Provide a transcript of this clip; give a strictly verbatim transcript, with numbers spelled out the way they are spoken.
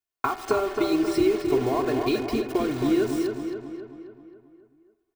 After being sealed for more than eighty-four years,